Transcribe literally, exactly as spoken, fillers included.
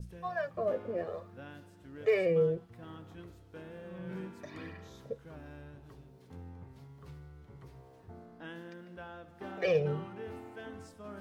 피곤할 것 같아요. 네. 네.